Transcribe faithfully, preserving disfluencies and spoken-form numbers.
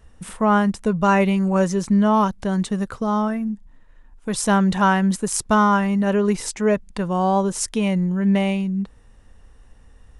front the biting was as naught unto the clawing, for sometimes the spine, utterly stripped of all the skin, remained.